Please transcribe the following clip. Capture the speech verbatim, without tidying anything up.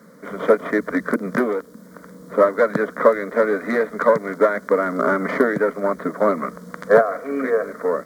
in such shape that he couldn't do it. So I've got to just call you and tell you that he hasn't called me back, but I'm I'm sure he doesn't want the appointment. Yeah, he uh, for it.